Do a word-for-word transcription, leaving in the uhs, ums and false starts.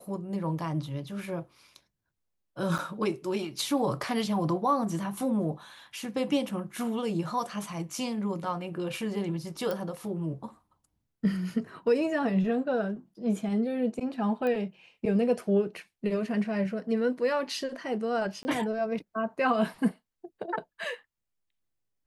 乎的那种感觉，就是，呃，我我也是我看之前我都忘记他父母是被变成猪了以后，他才进入到那个世界里面去救他的父母。我印象很深刻，以前就是经常会有那个图流传出来说，你们不要吃太多了，吃太多要被杀掉了。